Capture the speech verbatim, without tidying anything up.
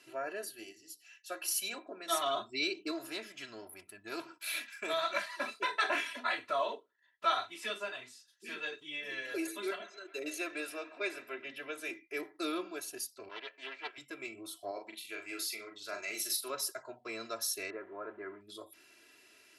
várias vezes. Só que se eu começar uhum. a ver, eu vejo de novo, entendeu? Uhum. Ah, então... Tá, e Senhor dos Anéis? Senhor da... e, uh... e Senhor dos Anéis é a mesma coisa, porque, tipo assim, eu amo essa história, e eu já vi também os Hobbits, já vi o Senhor dos Anéis, estou acompanhando a série agora, The Rings of